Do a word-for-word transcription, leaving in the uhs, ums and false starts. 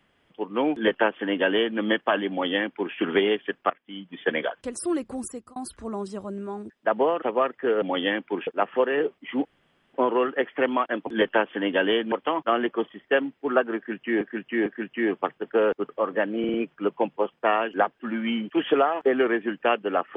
Pour nous, l'État sénégalais ne met pas les moyens pour surveiller cette partie du Sénégal. Quelles sont les conséquences pour l'environnement? D'abord, savoir que les moyens pour la forêt jouent un rôle extrêmement important. L'État sénégalais est important dans l'écosystème pour l'agriculture, culture, culture, parce que l'organique, le compostage, la pluie, tout cela est le résultat de la forêt.